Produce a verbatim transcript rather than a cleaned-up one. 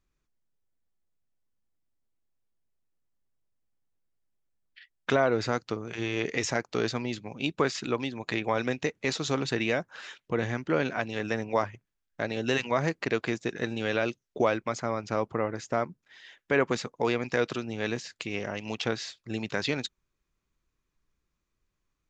Claro, exacto, eh, exacto, eso mismo. Y pues lo mismo, que igualmente eso solo sería, por ejemplo, el- a nivel de lenguaje. A nivel de lenguaje creo que es de- el nivel al cual más avanzado por ahora está, pero pues obviamente hay otros niveles que hay muchas limitaciones.